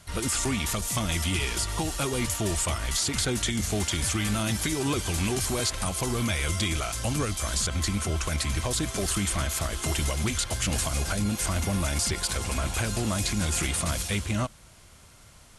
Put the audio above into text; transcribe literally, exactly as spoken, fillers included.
Both free for five years. Call oh eight four five, six oh two, four two three nine for your local Northwest Alfa Romeo dealer. On road price seventeen thousand four hundred twenty. Deposit four three five five. forty-one weeks. Optional final payment five one nine six. Total amount payable nineteen thousand three hundred thirty-five. A P R